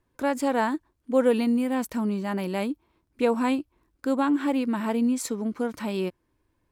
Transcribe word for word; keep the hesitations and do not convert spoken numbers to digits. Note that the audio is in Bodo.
क'क्राझारआ बड'लेण्डनि राजथावनि जानायलाय बेवहाय गोबां हारि माहारिनि सुबुंफोर थायो।